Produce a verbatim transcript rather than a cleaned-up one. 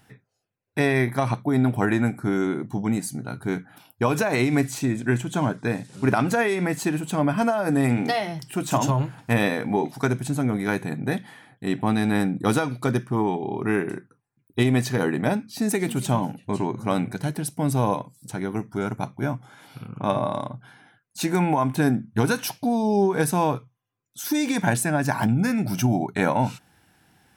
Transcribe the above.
가 갖고 있는 권리는 그 부분이 있습니다. 그 여자 A매치를 초청할 때 우리 남자 A매치를 초청하면 하나은행 네. 초청, 초청. 예, 뭐 국가대표 친선 경기가 되는데 이번에는 여자 국가대표를 A매치가 열리면 신세계 초청으로 그런 그 타이틀 스폰서 자격을 부여를 받고요. 어, 지금 뭐 아무튼 여자 축구에서 수익이 발생하지 않는 구조예요.